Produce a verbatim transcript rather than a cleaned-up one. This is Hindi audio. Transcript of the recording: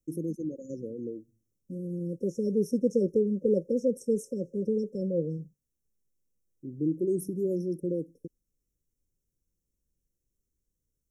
इस तरह से नाराज है लोग। हाँ, तो शायद उसी के चलते उनको लगता है शायद स्ट्रेस फैक्टर थोड़ा कम होगा। बिल्कुल इसी की वजह से थोड़ा